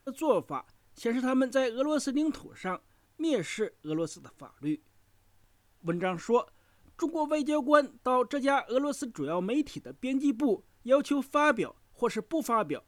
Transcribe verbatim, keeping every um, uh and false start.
的做法显示他们在俄罗斯领土上蔑视俄罗斯的法律。文章说，中国外交官到这家俄罗斯主要媒体的编辑部要求发表或是不发表